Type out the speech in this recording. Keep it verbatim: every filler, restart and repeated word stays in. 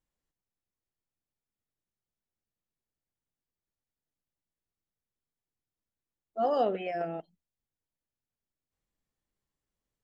Obvio.